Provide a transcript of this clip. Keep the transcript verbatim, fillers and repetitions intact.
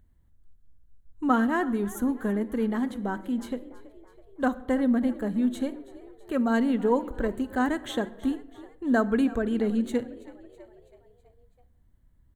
મારા દિવસો ગણતરીના જ બાકી છે. ડૉક્ટરે મને કહ્યું છે કે મારી રોગપ્રતિકારક શક્તિ નબળી પડી રહી છે.